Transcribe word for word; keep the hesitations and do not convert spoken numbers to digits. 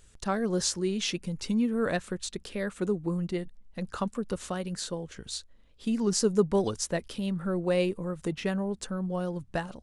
Tirelessly, she continued her efforts to care for the wounded and comfort the fighting soldiers, heedless of the bullets that came her way or of the general turmoil of battle.